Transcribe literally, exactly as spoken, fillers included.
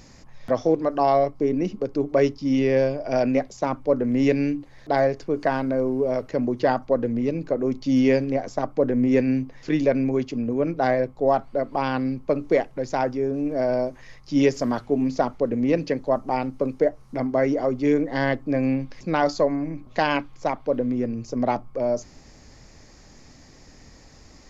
រហូតមកដល់ពេលនេះបើទោះបីជាអ្នកសារព័ត៌មានដែលធ្វើការនៅកម្ពុជាព័ត៌មានក៏ដូចជាអ្នកសារព័ត៌មាន freelance មួយចំនួនដែលគាត់បានពឹងពាក់ដោយសារយើងជាសមាគមសារព័ត៌មានចឹងគាត់បានពឹងពាក់ដើម្បីឲ្យយើងអាចនឹងស្នើសុំកាតសារព័ត៌មានសម្រាប់